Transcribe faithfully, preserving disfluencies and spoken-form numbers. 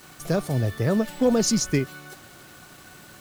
staff en interne pour m'assister.